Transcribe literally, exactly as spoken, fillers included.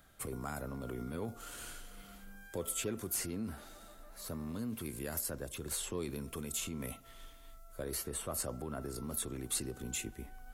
Foi mare numelui meu. Pot cel puțin să mântui viața de acel soi de întunecime care este soața bună a dezmățului lipsit de principii.